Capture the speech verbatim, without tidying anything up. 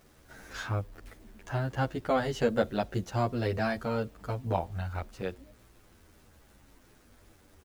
ครับ ถ้า ถ้าพี่ก้อยให้เชิญแบบรับผิดชอบอะไรได้ก็ ก็บอกนะครับเชิญ